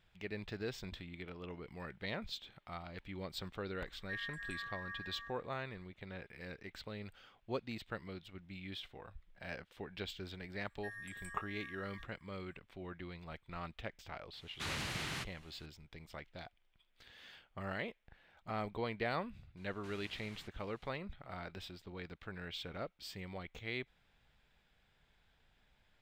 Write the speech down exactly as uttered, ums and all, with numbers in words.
get into this until you get a little bit more advanced. Uh, if you want some further explanation, please call into the support line and we can uh, uh, explain what these print modes would be used for. Uh, for just as an example, you can create your own print mode for doing like non-textiles, such as like canvases and things like that. Alright, uh, going down, never really changed the color plane. Uh, this is the way the printer is set up. C M Y K